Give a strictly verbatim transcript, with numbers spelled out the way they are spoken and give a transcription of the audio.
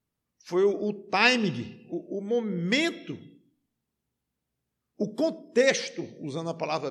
foi o, o timing, o, o momento, o contexto, usando a palavra